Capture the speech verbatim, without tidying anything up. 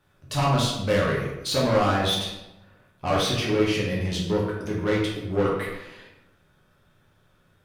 Thomas Berry summarized our situation in his book, The Great Work,